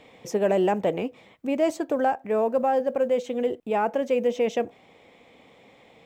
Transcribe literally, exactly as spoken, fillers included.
കേസുകളെല്ലാം തന്നെ വിദേശത്തുള്ള രോഗബാധിത പ്രദേശങ്ങളിൽ യാത്ര ചെയ്ത ശേഷം